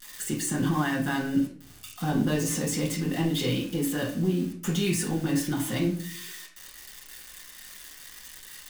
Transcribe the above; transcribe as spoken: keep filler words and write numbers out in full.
sixty percent higher than um, those associated with energy is that we produce almost nothing.